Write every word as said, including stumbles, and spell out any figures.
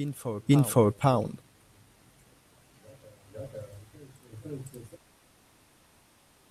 in for a in for a pound.